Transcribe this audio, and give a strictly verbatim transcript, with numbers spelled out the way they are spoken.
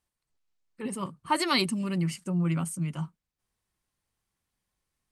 그래서 하지만 이 동물은 육식 동물이 맞습니다.